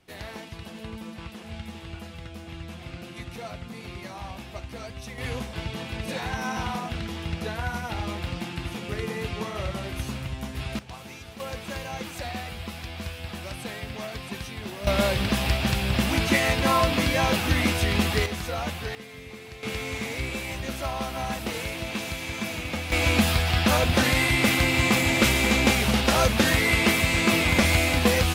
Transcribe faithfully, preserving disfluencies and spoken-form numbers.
You cut me off, I cut you down, down. Serrated words. All these words that I said, the same words that you heard. We can only agree to disagree. That's all I need. Agree. Agree.